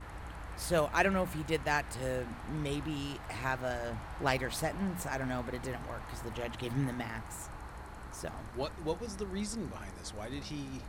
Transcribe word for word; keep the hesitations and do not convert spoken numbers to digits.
So I don't know if he did that to maybe have a lighter sentence. I don't know, but it didn't work because the judge gave him the max. So what what was the reason behind this? Why did he